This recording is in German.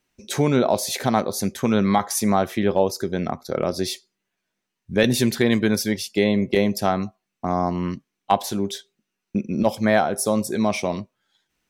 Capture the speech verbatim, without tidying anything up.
Tunnel aus, ich kann halt aus dem Tunnel maximal viel rausgewinnen aktuell. Also ich, wenn ich im Training bin, ist wirklich Game, Game Time. Ähm, absolut. N- noch mehr als sonst immer schon.